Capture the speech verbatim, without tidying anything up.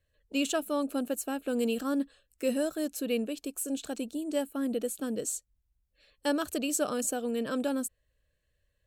Die Schaffung von Verzweiflung in Iran gehöre zu den wichtigsten Strategien der Feinde des Landes. Er machte diese Äußerungen am Donnerstag